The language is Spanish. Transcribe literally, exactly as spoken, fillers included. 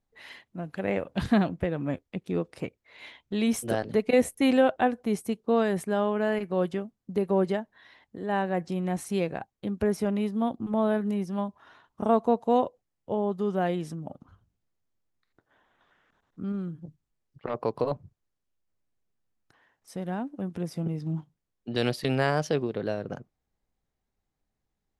No creo, pero me equivoqué. Listo. Dale. ¿De qué estilo artístico es la obra de Goyo, de Goya, La gallina ciega? ¿Impresionismo, modernismo, rococó o dudaísmo? Mm, Rococó. ¿será o impresionismo? Yo no estoy nada seguro, la verdad.